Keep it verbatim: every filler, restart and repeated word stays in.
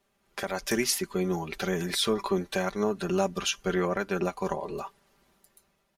Caratteristico inoltre il solco interno del labbro superiore della corolla.